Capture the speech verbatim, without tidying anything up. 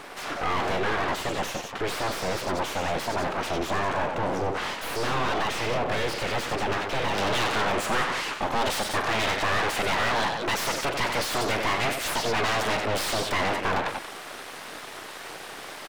además los suizos como se le hizo la proseguire pour sinon bah, salut au pays qui risque de marquer l'avenir encore une fois au cours de cette campagne électorale fédérale, bah, c'est toute la question des tarifs, cette menace d'imposition de tarifs par le